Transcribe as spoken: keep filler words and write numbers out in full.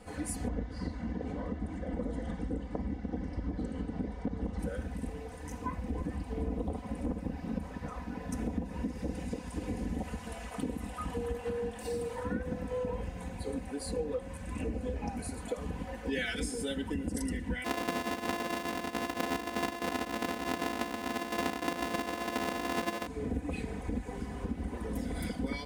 this place. Okay. So this whole like, this is junk? Yeah, this is everything that's going to get ground.